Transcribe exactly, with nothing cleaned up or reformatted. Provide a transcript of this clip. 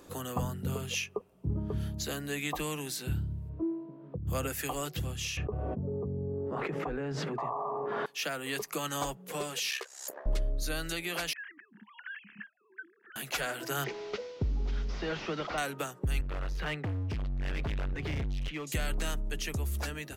کنه بانداش. زندگی دو روزه با رفیقات باش، ما که فلز بودیم شرایط گانه آب پاش. زندگی قش من کردم سر شده قلبم، من گانه سنگ نمیگیرم دیگه هیچ کیو گردم به چه گفت نمیدم.